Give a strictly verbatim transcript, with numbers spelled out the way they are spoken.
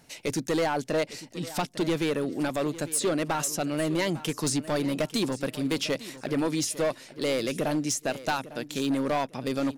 e tutte le altre, il fatto di avere una valutazione bassa non è neanche così poi negativo, perché invece abbiamo visto le, le grandi start-up che in Europa avevano